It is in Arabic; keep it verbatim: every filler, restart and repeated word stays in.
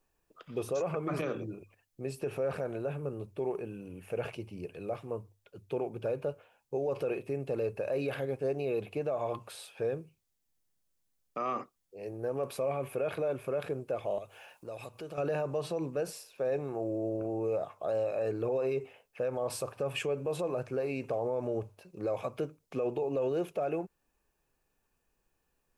بصراحة ميزة ال- ميزة الفراخ عن اللحمة إن الطرق الفراخ كتير، اللحمة الطرق بتاعتها هو طريقتين تلاتة، أي حاجة تانية غير كده عكس، فاهم؟ اه. إنما بصراحة الفراخ لا، الفراخ أنت ح... لو حطيت عليها بصل بس، فاهم؟ و ع- اللي هو إيه، فاهم؟ عصقتها في شوية بصل هتلاقي طعمها موت. لو حطيت، لو ض... لو ضفت عليهم